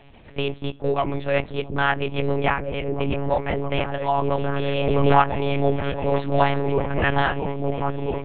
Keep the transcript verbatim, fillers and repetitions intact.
นี่ที่กูกับมึงช่วยคิดมาที่ที่มึงอยากเห็นที่ที่มึงบอกมันเด็กลองลงเองมึงวันนี้มึงกูช่วยมึงอยู่ทางนั้นนะมึง